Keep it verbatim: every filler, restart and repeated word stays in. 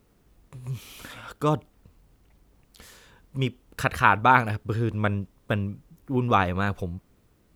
ก็มีขาดขาดบ้างนะครับคือมันมันวุ่นวายมากผม